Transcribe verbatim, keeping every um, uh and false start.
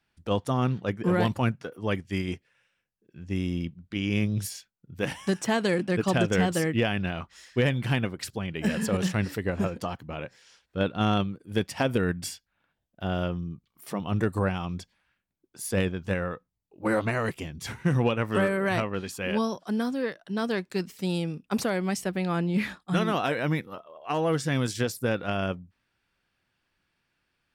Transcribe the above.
built on. Like right. at one point, like the the beings that the tethered, they're the called tethered. the tethered. Yeah, I know. We hadn't kind of explained it yet, so I was trying to figure out how to talk about it. But um, the tethereds um, from underground say that they're we're Americans or whatever, right, right, right. however they say it. Well, another another good theme. I'm sorry, am I stepping on you? On no, no. I, I mean, all I was saying was just that uh,